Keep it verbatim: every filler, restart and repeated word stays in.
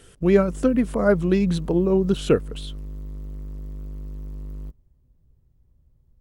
We are thirty-five leagues below the surface.